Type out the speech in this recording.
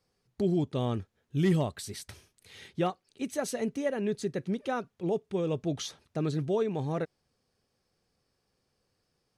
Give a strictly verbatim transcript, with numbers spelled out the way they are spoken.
puhutaan lihaksista. Ja itse asiassa en tiedä nyt sitten, että mikä loppujen lopuksi tämmöisen voimaharjoituksen